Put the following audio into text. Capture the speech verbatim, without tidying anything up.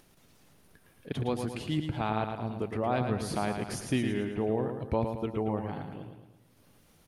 It was a keypad on the driver's side exterior door above the door handle.